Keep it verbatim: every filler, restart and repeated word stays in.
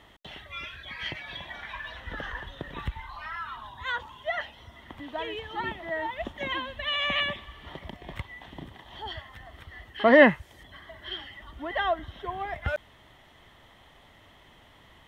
Right here. Without short.